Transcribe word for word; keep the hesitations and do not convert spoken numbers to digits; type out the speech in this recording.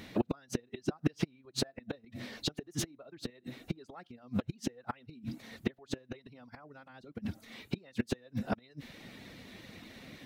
One said, "Is not this he which sat and begged?" Some said, "This is he," but others said, "He is like him." But he said, "I am he." Therefore said they unto him, "How were thine eyes opened?" He answered and said, "A man